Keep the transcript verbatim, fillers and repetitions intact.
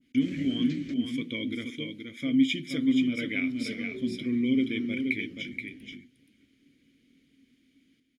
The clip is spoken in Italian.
Jung-won, un fotografo, fa amicizia con una ragazza, controllore dei parcheggi.